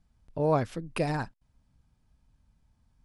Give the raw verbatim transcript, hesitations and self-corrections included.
Oh, I forgot.